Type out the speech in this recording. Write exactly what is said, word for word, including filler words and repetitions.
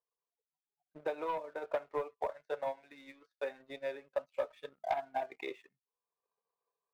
The low-order control points are normally used for engineering, construction, and navigation.